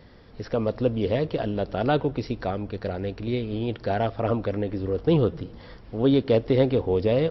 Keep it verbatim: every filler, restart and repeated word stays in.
इसका मतलब यह है कि अल्लाह ताला को किसी काम के कराने के लिए ईंट गारा फराहम करने की ज़रूरत नहीं होती। वो ये कहते हैं कि हो जाए